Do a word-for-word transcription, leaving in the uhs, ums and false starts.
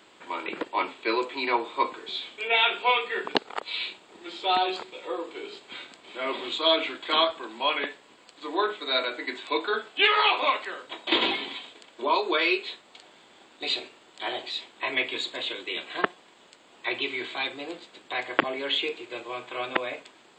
money on Filipino hookers. They're not hookers. Massage therapist. Now massage your cock for money. There's a word for that. I think it's hooker. You're a hooker! Well, wait. Listen, Alex, I make you a special deal, huh? I give you five minutes to pack up all your shit you don't want thrown away.